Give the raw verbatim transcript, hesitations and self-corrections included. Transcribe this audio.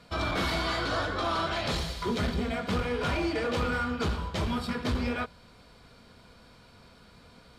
Tú me tienes por el aire volando, como si estuviera...